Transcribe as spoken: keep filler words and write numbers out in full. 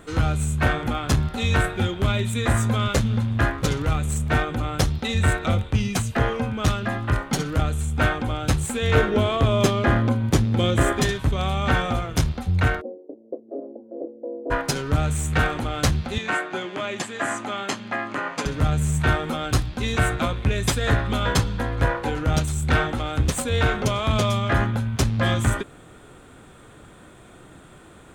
Rastaman is the wisest man. The Rastaman is a peaceful man. The Rastaman say war must stay far. The Rastaman is the wisest man. The Rastaman is a blessed man. The Rastaman say war must stay